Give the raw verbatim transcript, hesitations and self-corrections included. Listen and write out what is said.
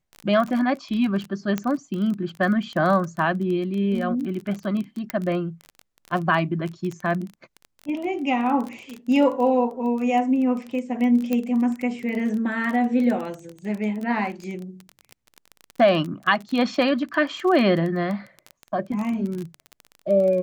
bem alternativo, as pessoas são simples, pé no chão, sabe? Ele, é um- ele personifica bem a vibe daqui, sabe? Que legal! E o, o, o Yasmin, eu fiquei sabendo que aí tem umas cachoeiras maravilhosas, é verdade? Tem. Aqui é cheio de cachoeira, né? Só que Ai, assim,